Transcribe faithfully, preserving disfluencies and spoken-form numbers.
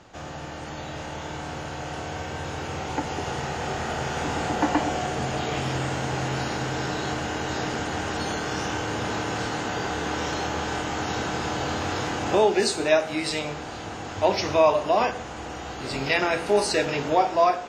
All this without using ultraviolet light, using Nano four seventy white light